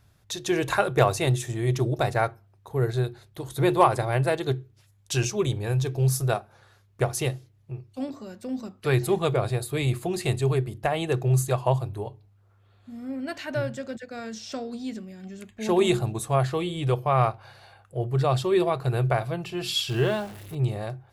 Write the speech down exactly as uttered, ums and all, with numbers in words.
这就是它的表现取决于这五百家或者是多随便多少家，反正在这个指数里面这公司的表现，嗯，综合综合对综合表现，所以风险就会比单一的公司要好很多。嗯，那它的这个、嗯、这个收益怎么样？就是收益很不错啊，收益的话，我不知道收益的话可能百分之十一年。